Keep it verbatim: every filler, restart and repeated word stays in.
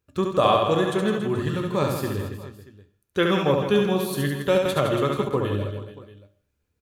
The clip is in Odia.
ତ ତା'ପରେ ଜଣେ ବୁଢ଼ୀ ଲୋକ ଆସିଲେ, ତେଣୁ ମତେ ମୋ ସିଟ୍‌ଟା ଛାଡ଼ିବାକୁ ପଡ଼ିଲା ।